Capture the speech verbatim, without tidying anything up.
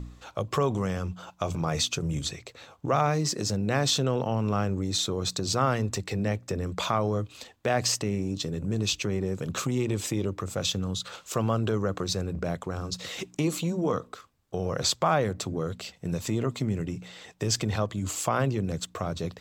a program of Maestro Music. Rise is a national online resource designed to connect and empower backstage and administrative and creative theater professionals from underrepresented backgrounds. If you work or aspire to work in the theater community, this can help you find your next project